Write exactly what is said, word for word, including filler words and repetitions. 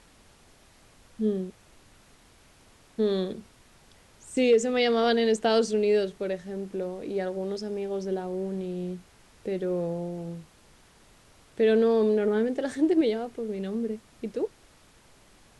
Mm, mm. Sí, eso me llamaban en Estados Unidos, por ejemplo, y algunos amigos de la uni, pero, pero no, normalmente la gente me llama por mi nombre. ¿Y tú?